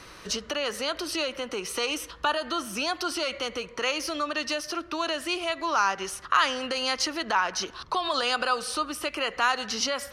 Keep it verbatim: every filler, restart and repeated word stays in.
de trezentos e oitenta e seis para duzentos e oitenta e três o número de estruturas irregulares ainda em atividade, como lembra o subsecretário de Gestão